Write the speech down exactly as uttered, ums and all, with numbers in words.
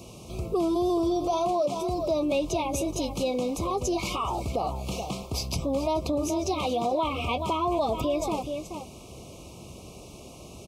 呜，把我住的美甲师姐姐人超级好的，除了涂指甲油外，还帮我贴上。